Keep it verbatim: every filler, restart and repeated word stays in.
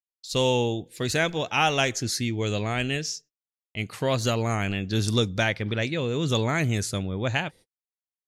So, for example, I like to see where the line is and cross that line and just look back and be like, yo, there was a line here somewhere. What happened?